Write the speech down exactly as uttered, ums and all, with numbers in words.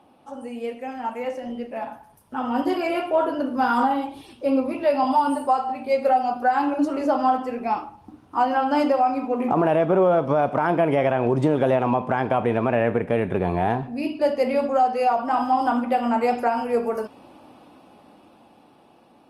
ஏற்கனவே நிறைய செஞ்சுட்டேன். நான் மஞ்சள் கறியே போட்டுருந்துருப்பேன். ஆனால் எங்கள் வீட்டில் எங்கள் அம்மா வந்து பார்த்துட்டு கேட்குறாங்க, ப்ராங்க்னு சொல்லி சமாளிச்சிருக்கேன். அதனால தான் இதை வாங்கி போட்டு. ஆமாம், நிறைய பேர் இப்போ ப்ராங்கான்னு கேட்குறாங்க. ஒரிஜினல் கல்யாணமா ப்ராங்க் அப்படின்ற மாதிரி நிறைய பேர் கேட்டுட்டு இருக்காங்க. வீட்டில் தெரியக்கூடாது அப்படின்னு அம்மாவும் நம்பிட்டாங்க. நிறைய ப்ராங்க் வீடியோ போட்டு